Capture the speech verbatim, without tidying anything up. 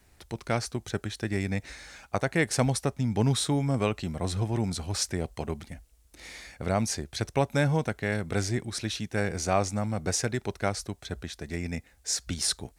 podcastu Přepište dějiny a také k samostatným bonusům, velkým rozhovorům s hosty a podobně. V rámci předplatného také brzy uslyšíte záznam besedy podcastu Přepište dějiny z Písku.